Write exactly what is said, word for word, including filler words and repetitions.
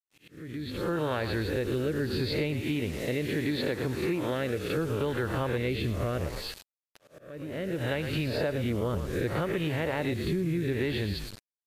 Introduced fertilizers that delivered sustained feeding and introduced a complete line of turf builder combination products. By the end of nineteen seventy-one, the company had added two new divisions,